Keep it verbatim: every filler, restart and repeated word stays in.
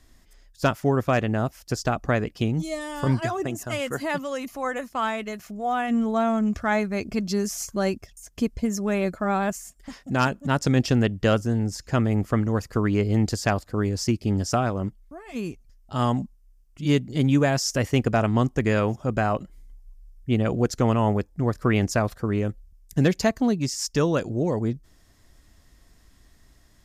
It's not fortified enough to stop Private King yeah, from going I wouldn't say it's heavily fortified if one lone private could just, like, skip his way across. not not to mention the dozens coming from North Korea into South Korea seeking asylum. Right. Um, it, and you asked, I think, about a month ago about, you know, what's going on with North Korea and South Korea. And they're technically still at war. We